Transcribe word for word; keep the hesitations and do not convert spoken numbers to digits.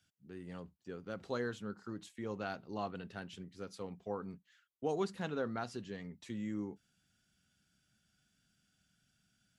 you know, that players and recruits feel that love and attention because that's so important. What was kind of their messaging to you